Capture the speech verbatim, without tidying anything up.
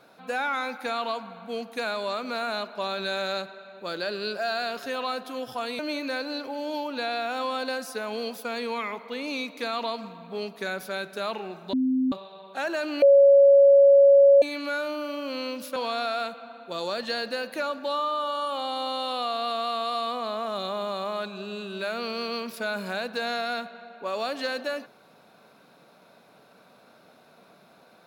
ودعك ربك وما قلى وللآخرة خير من الأولى ولسوف يعطيك ربك فترضى ألم من فوى ووجدك ضالا فهدى ووجدك